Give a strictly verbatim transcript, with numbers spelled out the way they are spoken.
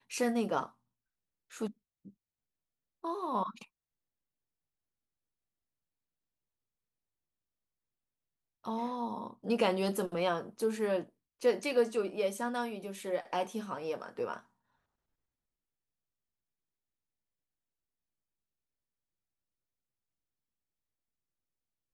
申那个数哦，哦，你感觉怎么样？就是这这个就也相当于就是 I T 行业嘛，对吧？